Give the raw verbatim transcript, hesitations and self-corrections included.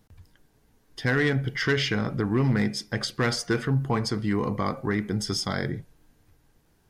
Terry and Patricia, the roommates, express different points of view about rape in society.